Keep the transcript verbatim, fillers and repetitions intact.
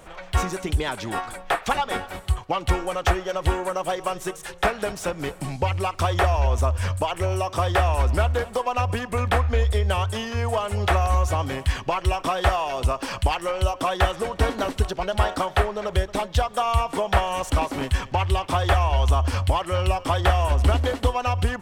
Since you think me a joke, follow me. One, two, one, a three, and a four, and a five, and six. Tell them say me mm, bad like a yours, bad like a yours. Me a them governor people put me in a E one class. And me bad like a yours, bad like a yours. Lieutenant stitch up on the microphone and a bit and jog off from mask. Cause me bad like a yours, bad like a yours. Me a them governor people